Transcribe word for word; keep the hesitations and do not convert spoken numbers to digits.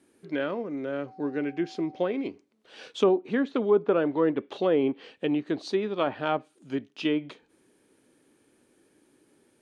Now, and uh, we're going to do some planing. So here's the wood that I'm going to plane, and you can see that I have the jig